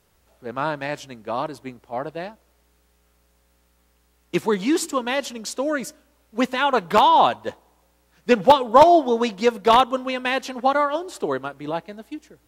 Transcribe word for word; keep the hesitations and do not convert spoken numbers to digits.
Am I imagining God as being part of that? If we're used to imagining stories without a God, then what role will we give God when we imagine what our own story might be like in the future?